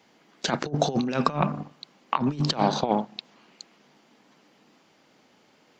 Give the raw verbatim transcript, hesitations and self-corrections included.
จับผู้คุมแล้วก็เอามีดจ่อคอ